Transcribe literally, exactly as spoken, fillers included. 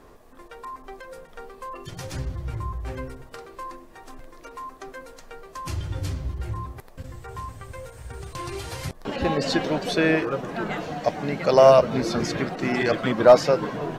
निश्चित रूप से अपनी कला, अपनी संस्कृति, अपनी विरासत